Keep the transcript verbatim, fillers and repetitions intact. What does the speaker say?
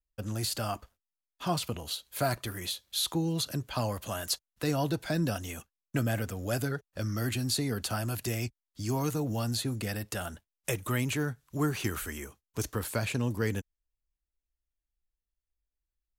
suddenly stop. Hospitals, factories, schools, and power plants, they all depend on you. No matter the weather, emergency, or time of day, you're the ones who get it done. At Grainger, we're here for you with professional grade